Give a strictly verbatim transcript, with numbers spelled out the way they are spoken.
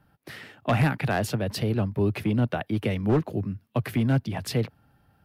Og her kan der altså være tale om både kvinder, der ikke er i målgruppen, og kvinder, de har talt